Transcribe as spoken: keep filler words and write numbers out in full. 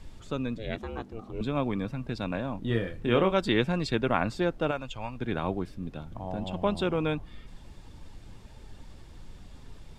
썼는지 예산 같은 거 검증하고 있는 상태잖아요. 예. 여러 가지 예산이 제대로 안 쓰였다라는 정황들이 나오고 있습니다. 일단 어. 첫 번째로는